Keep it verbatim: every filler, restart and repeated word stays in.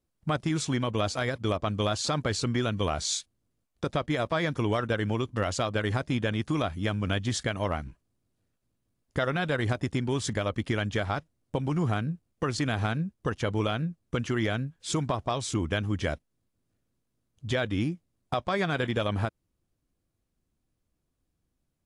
Matius lima belas ayat delapan belas sampai sembilan belas. Tetapi apa yang keluar dari mulut berasal dari hati dan itulah yang menajiskan orang. Karena dari hati timbul segala pikiran jahat, pembunuhan, perzinahan, percabulan, pencurian, sumpah palsu dan hujat. Jadi, apa yang ada di dalam hati